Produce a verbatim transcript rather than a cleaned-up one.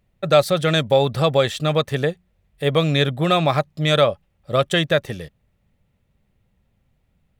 ଦାସ ଜଣେ ବୌଦ୍ଧ ବୈଷ୍ଣବ ଥିଲେ ଏବଂ ନିର୍ଗୁଣ ମାହାତ୍ମ୍ୟର ରଚୟିତା ଥିଲେ ।